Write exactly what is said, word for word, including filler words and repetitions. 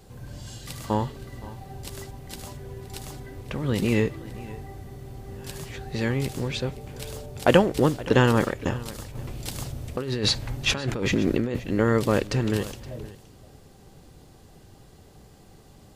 Huh? Don't really need it. Is there any more stuff? I don't want the dynamite right now. What is this? Shine potion. Emit neuro by ten minutes.